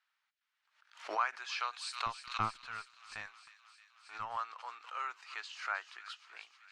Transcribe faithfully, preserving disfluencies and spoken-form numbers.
Why the shot stopped after ten, no one on Earth has tried to explain.